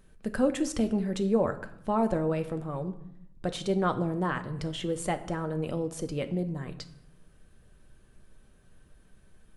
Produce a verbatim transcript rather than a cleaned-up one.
The coach was taking her to York, farther away from home, but she did not learn that until she was set down in the old city at midnight.